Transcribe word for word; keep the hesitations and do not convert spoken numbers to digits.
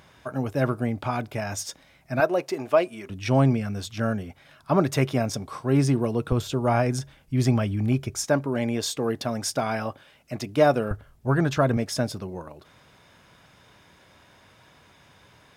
partner with Evergreen Podcasts, and I'd like to invite you to join me on this journey. I'm going to take you on some crazy roller coaster rides using my unique extemporaneous storytelling style, and together, we're going to try to make sense of the world.